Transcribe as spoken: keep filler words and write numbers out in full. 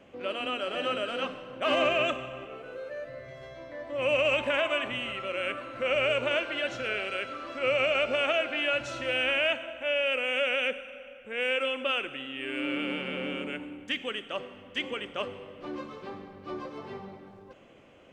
La la la la la la la la. Ah! Oh, che bel vivere, che bel piacere, che bel piacere per un barbiere di qualità, di qualità.